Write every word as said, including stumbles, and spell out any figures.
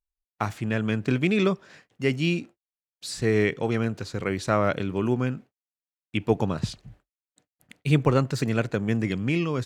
a finalmente el vinilo y allí se, obviamente se revisaba el volumen y poco más. Es importante señalar también de que en mil novecientos